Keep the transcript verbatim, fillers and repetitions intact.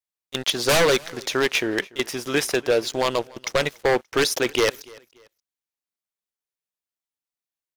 In Chazalic literature, it is listed as one of the twenty-four priestly gifts.